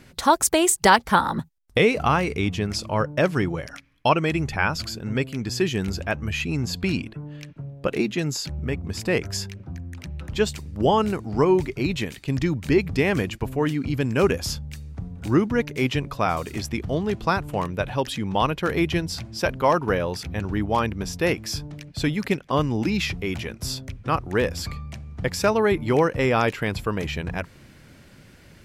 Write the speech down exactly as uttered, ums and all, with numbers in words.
Talkspace dot com. A I agents are everywhere, automating tasks and making decisions at machine speed. But agents make mistakes. Just one rogue agent can do big damage before you even notice. Rubrik Agent Cloud is the only platform that helps you monitor agents, set guardrails, and rewind mistakes, so you can unleash agents, not risk. Accelerate your A I transformation at